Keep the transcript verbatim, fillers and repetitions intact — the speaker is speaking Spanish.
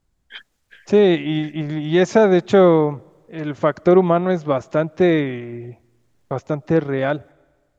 Sí, y, y- y esa, de hecho, el factor humano es bastante, bastante real.